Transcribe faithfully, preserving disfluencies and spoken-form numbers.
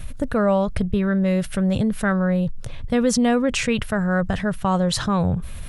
the girl could be removed from the infirmary, there was no retreat for her but her father's home.